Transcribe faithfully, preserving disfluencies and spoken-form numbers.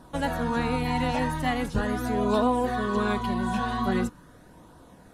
That's the way it is, that his body's too old for working, but his